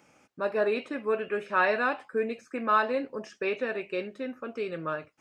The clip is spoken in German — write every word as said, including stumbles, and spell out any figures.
Margarete wurde durch Heirat Königsgemahlin und später Regentin von Dänemark.